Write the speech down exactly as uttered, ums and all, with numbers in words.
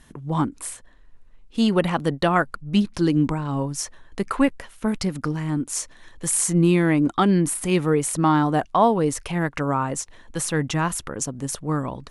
Once he would have the dark, beetling brows, the quick, furtive glance, the sneering, unsavory smile that always characterized the Sir Jaspers of this world.